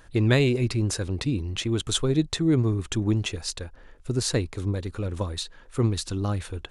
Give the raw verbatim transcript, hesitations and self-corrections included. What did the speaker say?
In May eighteen seventeen, she was persuaded to remove to Winchester for the sake of medical advice from Mister Lyford.